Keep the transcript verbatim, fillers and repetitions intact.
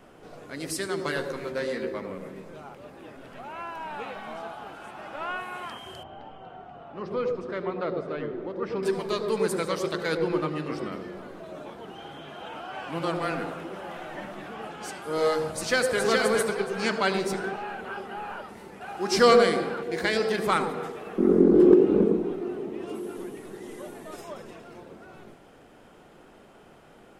Они все нам порядком надоели, по-моему. Ну что ж, пускай мандат остаются. Вот вышел депутат Думы и сказал, что такая Дума нам не нужна. Ну, нормально. Сейчас перед вами выступит не политик. Ученый Михаил Гельфанд.